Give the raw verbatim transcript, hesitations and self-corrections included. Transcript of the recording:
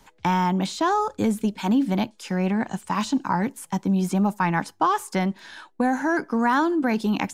And Michelle is the Penny Vinnick Curator of Fashion Arts at the Museum of Fine Arts, Boston, where her groundbreaking